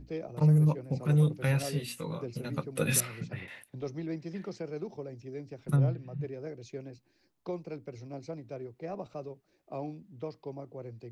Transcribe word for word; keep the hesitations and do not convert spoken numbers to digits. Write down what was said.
a las agresiones a los profesionales del Servicio Militar de Salud. En dos mil veinticinco se redujo la incidencia general en materia de agresiones contra el personal sanitario, que ha bajado a un dos coma cuarenta y cuatro.